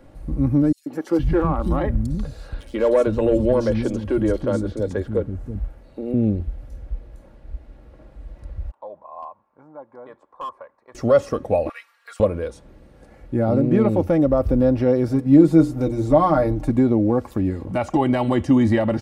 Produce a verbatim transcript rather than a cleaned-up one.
Mm-hmm. You twist your arm, right? You know what? It's a little warmish in the studio time. This is going to taste good. Mm. Oh, Bob. Isn't that good? It's perfect. It's restaurant quality is what it is. Yeah, the mm. beautiful thing about the Ninja is it uses the design to do the work for you. That's going down way too easy. I better